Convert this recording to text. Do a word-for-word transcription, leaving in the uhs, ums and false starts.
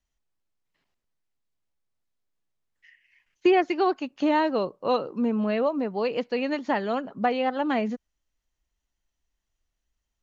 Sí, así como que, ¿qué hago? O me muevo, me voy, estoy en el salón, va a llegar la maestra